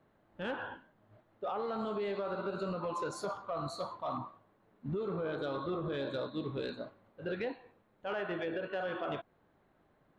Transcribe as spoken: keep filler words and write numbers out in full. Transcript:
হ্যাঁ, তো আল্লাহ নবী এবাদতের জন্য বলছে সফকান সফকান, দূর হয়ে যাও, দূর হয়ে যাও, দূর হয়ে যাও, এদেরকে তাড়াই দিবে, এদেরকে আর ওই পানি